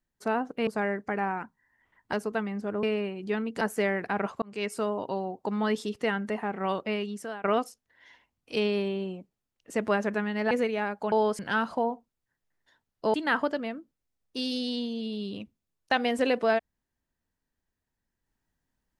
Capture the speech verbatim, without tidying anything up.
cosas eh, usar para eso también. Solo que yo en mi casa hacer arroz con queso o como dijiste antes, arroz, eh, guiso de arroz. eh, Se puede hacer también el que sería con o sin ajo o sin ajo también. Y también se le puede